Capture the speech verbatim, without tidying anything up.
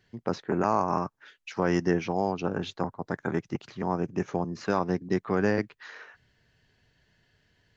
Parce que là, je voyais des gens, j'a- j'étais en contact avec des clients, avec des fournisseurs, avec des collègues.